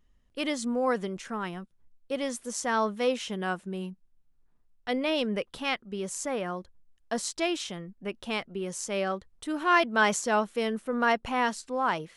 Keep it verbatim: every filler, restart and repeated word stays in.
It is more than triumph. It is the salvation of me. A name that can't be assailed, a station that can't be assailed, to hide myself in from my past life.